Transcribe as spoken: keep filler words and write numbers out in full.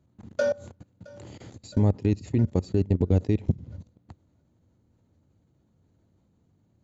смотреть фильм последний богатырь